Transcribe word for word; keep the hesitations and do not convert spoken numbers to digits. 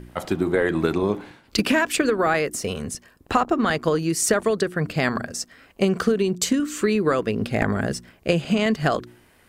have to do very little. To capture the riot scenes, Papa Michael used several different cameras, including two free-roaming cameras, a handheld